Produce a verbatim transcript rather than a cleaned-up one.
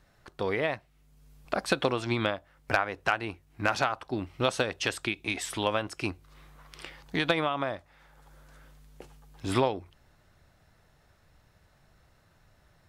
Kdo je? Tak se to dozvíme právě tady na řádku, zase česky i slovensky. Takže tady máme zlou